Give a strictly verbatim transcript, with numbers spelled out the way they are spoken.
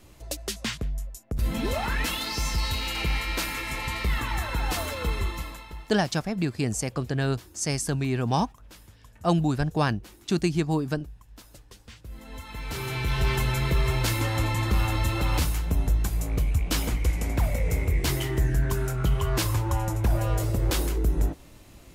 Tức là cho phép điều khiển xe container, xe semi-remote. Ông Bùi Văn Quản, Chủ tịch Hiệp hội Vận